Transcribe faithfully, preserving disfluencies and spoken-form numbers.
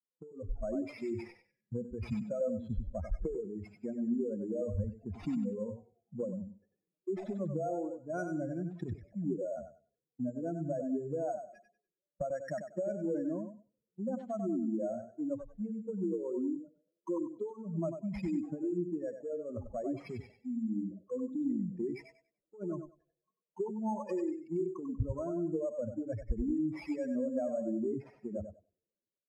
todos los países representados en sus pastores que han venido delegados a este sínodo. Bueno, eso nos da, da una gran frescura, una gran variedad para captar, bueno, la familia en los tiempos de hoy, con todos los matices diferentes de acuerdo a los países y continentes. Bueno, cómo eh, ir comprobando a partir de la experiencia, ¿no?, la validez de la